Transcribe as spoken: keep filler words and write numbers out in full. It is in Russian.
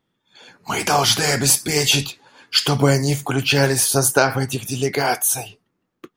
Мы должны обеспечить, чтобы они включались в состав этих делегаций.